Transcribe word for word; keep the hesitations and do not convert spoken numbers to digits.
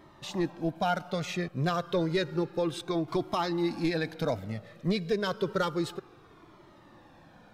Właśnie uparto się na tą jedną polską kopalnię i elektrownię. Nigdy na to Prawo i Sprawiedliwość